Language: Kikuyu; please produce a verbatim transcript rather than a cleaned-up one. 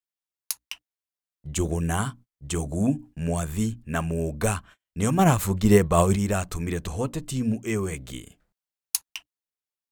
Njuguna, Njogu, Mwathi na Mũnga nĩo marabungire mbaũ iria iratũmire tũhote timu ĩyo ĩngĩ.